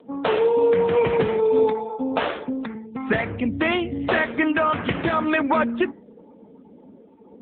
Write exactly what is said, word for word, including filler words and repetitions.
Second thing, second, don't you tell me what you